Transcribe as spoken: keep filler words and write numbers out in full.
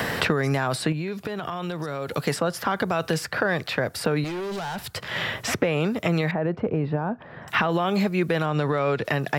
touring now. So you've been on the road. Okay, so let's talk about this current trip. So you left Spain and you're headed to Asia. How long have you been on the road? And I